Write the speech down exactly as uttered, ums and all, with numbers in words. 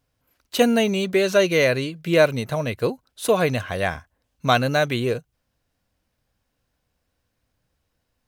चेन्नाईनि बे जायगायारि बियारनि थावनायखौ सहायनो हाया, मानोना बेयो